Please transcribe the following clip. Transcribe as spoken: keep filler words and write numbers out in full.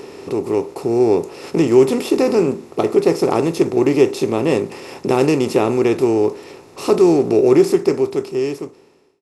도 그렇고. 근데 요즘 시대는 마이클 잭슨 아는지 모르겠지만은 나는 이제 아무래도 하도 뭐 어렸을 때부터 계속